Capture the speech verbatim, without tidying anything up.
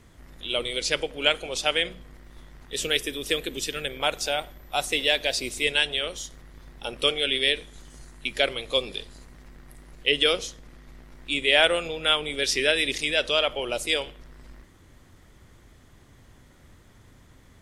La Universidad Popular, como saben, es una institución que pusieron en marcha hace ya casi cien años Antonio Oliver y Carmen Conde. Ellos idearon una universidad dirigida a toda la población